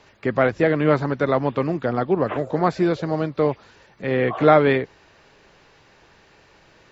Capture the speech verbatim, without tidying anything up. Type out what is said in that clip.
que parecía que no ibas a meter la moto nunca en la curva. ¿Cómo, cómo ha sido ese momento eh, clave?